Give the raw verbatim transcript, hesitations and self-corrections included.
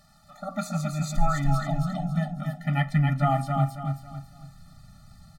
The purpose of this story is a little bit of connecting the dots with